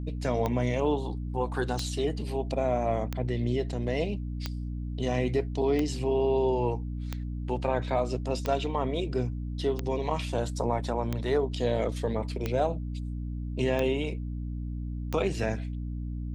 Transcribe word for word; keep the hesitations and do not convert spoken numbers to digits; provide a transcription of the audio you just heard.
Então, amanhã eu vou acordar cedo, vou pra academia também, e aí depois vou vou para casa, pra cidade de uma amiga, que eu vou numa festa lá que ela me deu, que é a formatura dela. E aí, pois é.